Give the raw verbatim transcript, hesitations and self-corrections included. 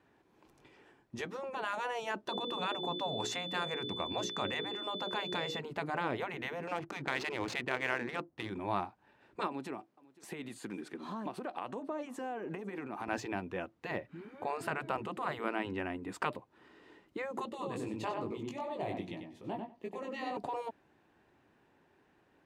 自分が長年やったことがあることを教えてあげるとか、もしくはレベルの高い会社にいたからよりレベルの低い会社に教えてあげられるよっていうのは、まあもちろん成立するんですけど、はい、まあそれはアドバイザーレベルの話なんであってコンサルタントとは言わないんじゃないんですかということをですね、ちゃんと見極めないといけないんですよね。でこれでこの